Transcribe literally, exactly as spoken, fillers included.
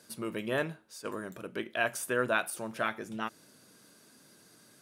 moving in, so we're going to put a big X there. That storm track is not